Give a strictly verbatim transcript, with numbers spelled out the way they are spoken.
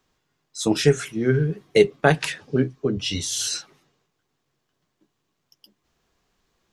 Son chef-lieu est Pac-Ruhojis.